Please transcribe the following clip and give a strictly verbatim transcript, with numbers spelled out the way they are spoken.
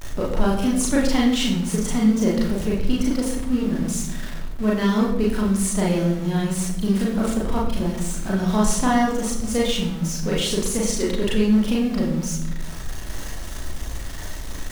But Perkins' pretensions, attended with repeated disappointments, were now become stale in the eyes even of the populace, and the hostile dispositions which subsisted between the kingdoms